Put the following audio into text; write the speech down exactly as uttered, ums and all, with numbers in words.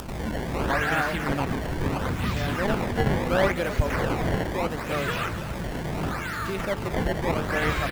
Yeah, no one's very good at Pokemon. Keep up the Pokemon very